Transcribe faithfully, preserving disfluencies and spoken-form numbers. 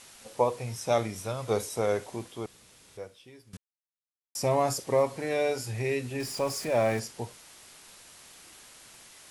potencializando essa cultura do gatismo são as próprias redes sociais, porque